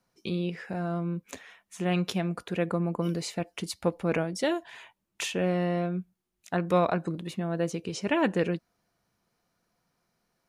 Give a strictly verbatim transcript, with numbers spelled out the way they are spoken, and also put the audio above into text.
ich um, z lękiem, którego mogą doświadczyć po porodzie, czy albo, albo gdybyś miała dać jakieś rady